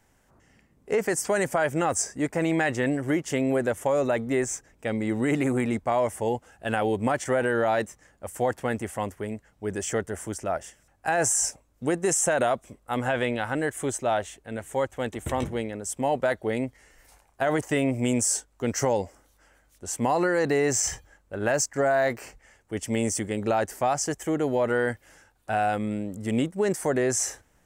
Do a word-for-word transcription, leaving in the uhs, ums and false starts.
If it's twenty-five knots, you can imagine reaching with a foil like this can be really, really powerful, and I would much rather ride a four twenty front wing with a shorter fuselage. As with this setup, I'm having a one hundred fuselage and a four twenty front wing and a small back wing. Everything means control. The smaller it is, the less drag, which means you can glide faster through the water. Um, you need wind for this.